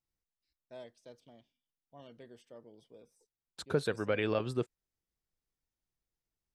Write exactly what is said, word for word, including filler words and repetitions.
that, cause that's my one of my bigger struggles with. It's because everybody loves the